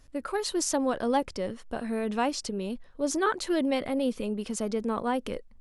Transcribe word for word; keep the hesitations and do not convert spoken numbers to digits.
The course was somewhat elective, but her advice to me was not to admit anything because I did not like it.